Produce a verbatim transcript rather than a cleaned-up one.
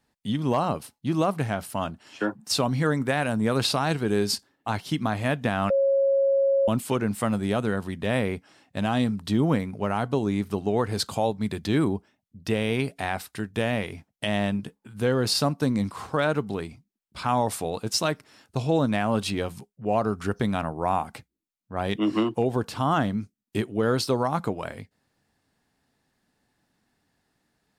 you love. You love to have fun. Sure. So I'm hearing that. And the other side of it is I keep my head down, one foot in front of the other every day, and I am doing what I believe the Lord has called me to do day after day. And there is something incredibly powerful. It's like the whole analogy of water dripping on a rock, right? Mm-hmm. Over time, it wears the rock away.